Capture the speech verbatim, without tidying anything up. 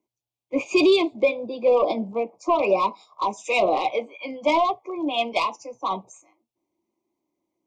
The city of Bendigo in Victoria, Australia, is indirectly named after Thompson.